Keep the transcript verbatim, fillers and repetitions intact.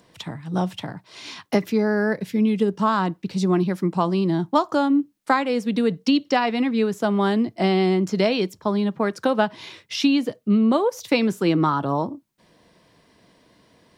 her. I loved her. If you're if you're new to the pod because you want to hear from Paulina, welcome. Fridays, we do a deep dive interview with someone, and today it's Paulina Porizkova. She's most famously a model.